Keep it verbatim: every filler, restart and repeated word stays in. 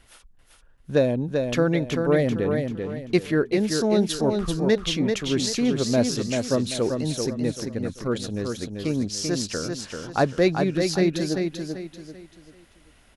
Then, then turning to Brandon, Brandon, if your if insolence your will permit, permit you to receive a message, message from so from insignificant a person as the king's sister, sister, I beg you I to beg say to the...